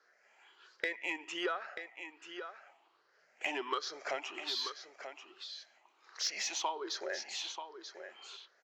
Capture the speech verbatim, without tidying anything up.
in India, in India, and in Muslim countries, and in Muslim countries, Jesus always wins. Jesus always wins.